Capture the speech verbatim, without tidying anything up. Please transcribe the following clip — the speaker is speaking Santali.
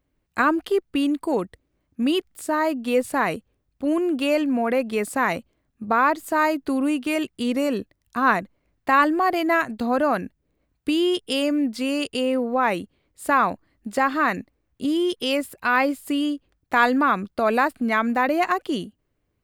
ᱟᱢ ᱠᱤ ᱯᱤᱱ ᱠᱳᱰ ᱢᱤᱫ ᱥᱟᱭ ᱜᱮᱥᱟᱭ ᱯᱩᱱ ᱜᱮᱞ ᱢᱚᱲᱮ ᱜᱮᱥᱟᱭ ᱵᱟᱨ ᱥᱟᱭ ᱛᱩᱨᱩᱭᱜᱮᱞ ᱤᱨᱟᱹᱞ ᱟᱨ ᱛᱟᱞᱢᱟ ᱨᱮᱱᱟᱜ ᱫᱷᱚᱨᱚᱱ ᱯᱤᱮᱢᱡᱮᱮᱣᱟᱭ ᱥᱟᱣ ᱡᱟᱦᱟᱱ ᱤ ᱮᱥ ᱟᱭ ᱥᱤ ᱛᱟᱞᱢᱟᱢ ᱛᱚᱞᱟᱥ ᱧᱟᱢ ᱫᱟᱲᱮᱭᱟᱜᱼᱟ ᱠᱤ ?